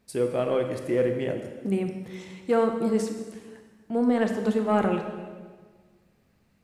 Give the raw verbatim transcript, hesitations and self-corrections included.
se, joka on oikeasti eri mieltä. Niin. Joo, ja siis mun mielestä on tosi vaarallista